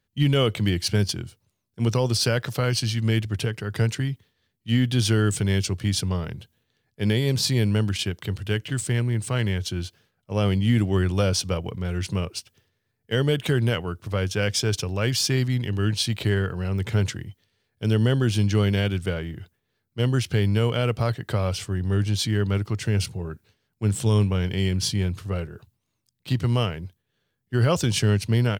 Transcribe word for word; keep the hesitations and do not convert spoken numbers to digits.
You know it can be expensive. And with all the sacrifices you've made to protect our country, you deserve financial peace of mind. An A M C N membership can protect your family and finances, allowing you to worry less about what matters most. AirMedCare Network provides access to life-saving emergency care around the country, and their members enjoy an added value. Members pay no out-of-pocket costs for emergency air medical transport when flown by an A M C N provider. Keep in mind, your health insurance may not